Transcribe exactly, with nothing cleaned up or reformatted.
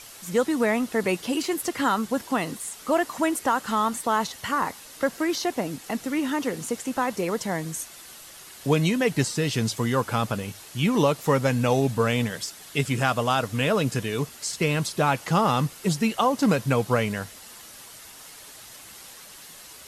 you'll be wearing for vacations to come with Quince. Go to quince.com slash pack for free shipping and three sixty-five day returns. When you make decisions for your company, you look for the no-brainers. If you have a lot of mailing to do, Stamps dot com is the ultimate no-brainer.